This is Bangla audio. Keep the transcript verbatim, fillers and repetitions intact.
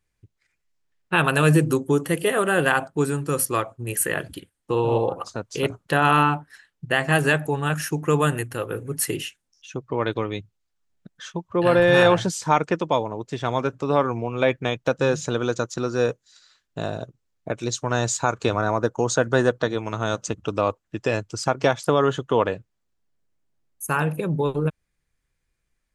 হ্যাঁ, মানে ওই যে দুপুর থেকে ওরা রাত পর্যন্ত স্লট নিছে আর কি। তো ও আচ্ছা আচ্ছা। এটা দেখা যায় কোনো এক শুক্রবার নিতে হবে, বুঝছিস? শুক্রবারে করবি? আহ, শুক্রবারে হ্যাঁ। অবশ্য স্যারকে তো পাবো না বুঝছিস, আমাদের তো ধর মুনলাইট নাইটটাতে ছেলেপেলে চাচ্ছিল যে অ্যাটলিস্ট মনে হয় স্যারকে, মানে আমাদের কোর্স অ্যাডভাইজারটাকে মনে হয় হচ্ছে একটু দাওয়াত দিতে, তো স্যারকে আসতে পারবে শুক্রবারে? স্যারকে বললাম